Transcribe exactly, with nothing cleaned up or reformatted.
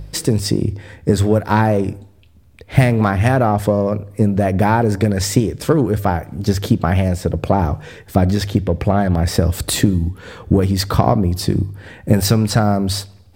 Consistency is what I hang my hat off on, in that God is going to see it through if I just keep my hands to the plow, if I just keep applying myself to what he's called me to. And sometimes